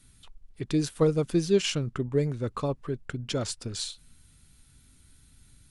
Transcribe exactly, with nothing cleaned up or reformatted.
It is for the physician to bring the culprit to justice.